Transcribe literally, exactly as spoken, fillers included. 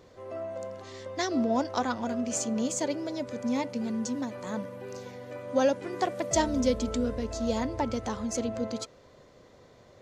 Namun, orang-orang di sini sering menyebutnya dengan jimatan. Walaupun terpecah menjadi dua bagian pada tahun seribu tujuh ratus